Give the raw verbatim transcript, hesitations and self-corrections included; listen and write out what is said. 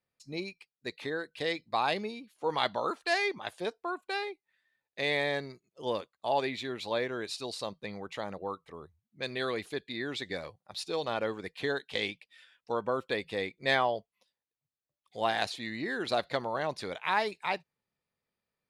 sneak the carrot cake by me for my birthday, my fifth birthday. And look, all these years later, it's still something we're trying to work through. Been nearly fifty years ago. I'm still not over the carrot cake for a birthday cake. Now, last few years, I've come around to it. I, I